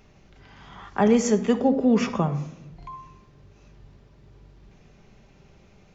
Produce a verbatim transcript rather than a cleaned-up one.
алиса ты кукушка